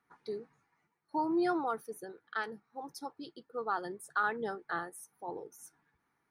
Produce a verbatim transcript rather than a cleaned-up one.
two. Homeomorphism and homotopy equivalence are known as follows.